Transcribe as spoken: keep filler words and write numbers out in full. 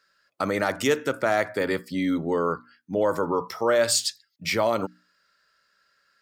I mean, I get the fact that if you were more of a repressed genre,